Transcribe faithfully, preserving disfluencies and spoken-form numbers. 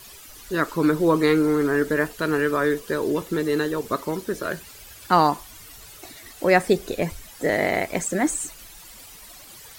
Jag kommer ihåg en gång när du berättade när du var ute och åt med dina jobbarkompisar. Ja. Och jag fick ett eh, sms.